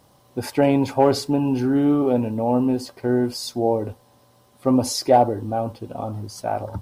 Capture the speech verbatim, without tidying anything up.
The strange horseman drew an enormous curved sword from a scabbard mounted on his saddle.